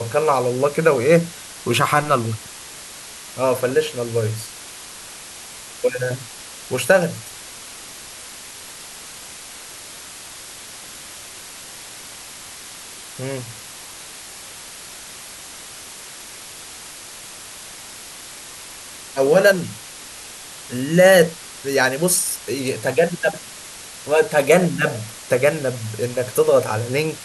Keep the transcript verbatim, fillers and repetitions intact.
توكلنا على الله كده وايه. وشحنا البيض. اه فلشنا البايظ. و- واشتغلت. مم. اولا لا، يعني بص، تجنب تجنب تجنب انك تضغط على لينك